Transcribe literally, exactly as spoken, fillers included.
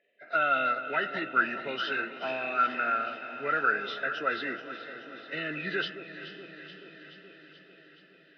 uh, white paper you posted on uh, whatever it is, X Y Z, and you just